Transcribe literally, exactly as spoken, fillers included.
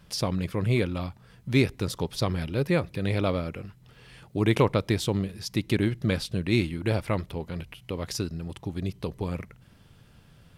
samling från hela vetenskapssamhället egentligen i hela världen. Och det är klart att det som sticker ut mest nu, det är ju det här framtagandet av vacciner mot covid nitton på en